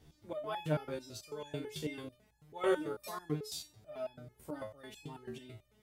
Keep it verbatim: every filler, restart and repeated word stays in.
what my job is, is to really understand what are the requirements um, for operational energy,